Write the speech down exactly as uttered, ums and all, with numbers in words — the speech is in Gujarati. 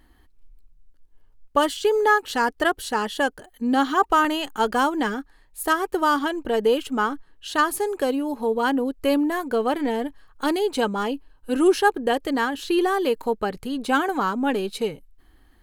પશ્ચિમના ક્ષાત્રપ શાસક નહાપાણે અગાઉના સાતવાહન પ્રદેશમાં શાસન કર્યું હોવાનું તેમના ગવર્નર અને જમાઈ ઋષભદત્તના શિલાલેખો પરથી જાણવા મળે છે.